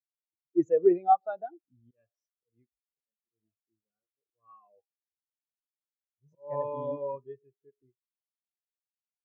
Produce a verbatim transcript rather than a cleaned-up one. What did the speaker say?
Is everything upside down? Yes. Wow. This is oh, be... this is trippy.